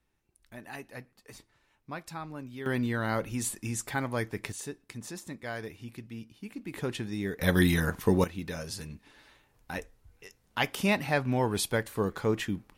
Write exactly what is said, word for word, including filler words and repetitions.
And I, I, Mike Tomlin, year in, year out, he's he's kind of like the cons- consistent guy that he could be. He could be coach of the year every year for what he does. And I I can't have more respect for a coach who